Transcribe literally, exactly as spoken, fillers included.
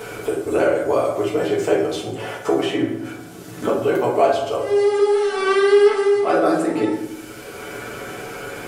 The Balearic work, which makes you famous and for which you got no prizes on. Why am I thinking?